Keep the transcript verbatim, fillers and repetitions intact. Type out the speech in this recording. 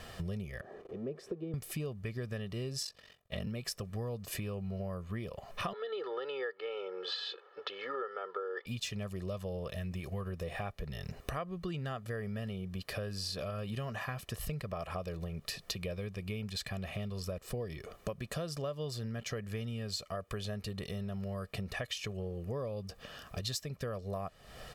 linear. It makes the game feel bigger than it is and makes the world feel more real. How many linear games do you remember each and every level and the order they happen in? Probably not very many, because uh, you don't have to think about how they're linked together. The game just kind of handles that for you. But because levels in Metroidvanias are presented in a more contextual world, I just think they're a lot